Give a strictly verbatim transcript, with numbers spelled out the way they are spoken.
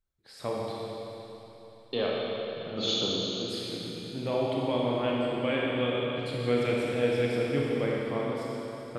Sound. Ja, das Also stimmt. als ich in der Autobahn an einem vorbei oder beziehungsweise als der R sechs an mir vorbeigefahren ist,